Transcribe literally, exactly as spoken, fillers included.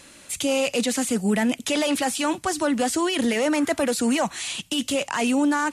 Es que ellos aseguran que la inflación pues volvió a subir levemente, pero subió, y que hay una